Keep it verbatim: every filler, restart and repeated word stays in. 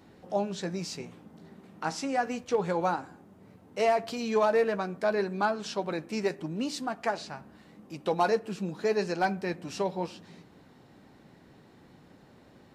once dice: así ha dicho Jehová, he aquí yo haré levantar el mal sobre ti de tu misma casa, y tomaré tus mujeres delante de tus ojos,